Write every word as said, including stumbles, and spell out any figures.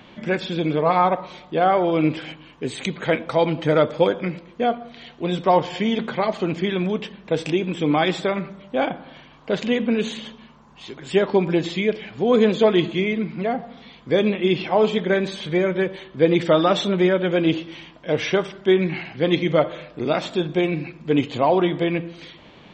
Plätze sind rar, ja, und es gibt kein, kaum Therapeuten, ja, und es braucht viel Kraft und viel Mut, das Leben zu meistern. Ja, das Leben ist sehr kompliziert. Wohin soll ich gehen? Ja, wenn ich ausgegrenzt werde, wenn ich verlassen werde, wenn ich erschöpft bin, wenn ich überlastet bin, wenn ich traurig bin.